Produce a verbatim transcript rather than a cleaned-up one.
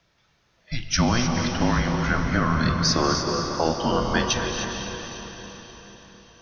He joined Victorian Premier episode How to Magic.